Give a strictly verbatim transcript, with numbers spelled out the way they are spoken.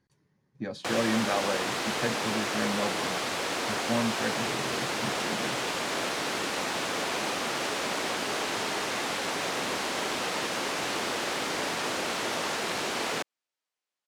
The Australian Ballet, whose headquarters are in Melbourne, performs regularly in Sydney.